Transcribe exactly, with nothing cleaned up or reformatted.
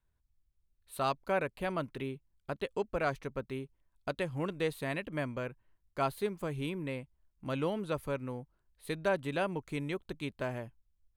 ਸਾਬਕਾ ਰੱਖਿਆ ਮੰਤਰੀ ਅਤੇ ਉਪ ਰਾਸ਼ਟਰਪਤੀ ਅਤੇ ਹੁਣ ਦੇ ਸੈਨੇਟ ਮੈਂਬਰ ਕਾਸਿਮ ਫਹੀਮ ਨੇ ਮਲੋਮ ਜ਼ਫਰ ਨੂੰ ਸਿੱਧਾ ਜ਼ਿਲ੍ਹਾ ਮੁਖੀ ਨਿਯੁਕਤ ਕੀਤਾ ਹੈ।